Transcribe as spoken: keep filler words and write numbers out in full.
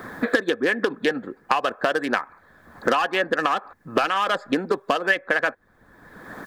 தெரிய வேண்டும் என்று அவர் கருதினார். ராஜேந்திரநாத் பனாரஸ் இந்து பல்கலைக்கழக